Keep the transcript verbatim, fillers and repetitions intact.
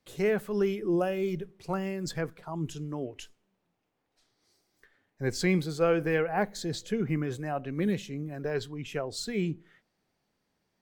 carefully laid plans have come to naught. And it seems as though their access to him is now diminishing, and as we shall see,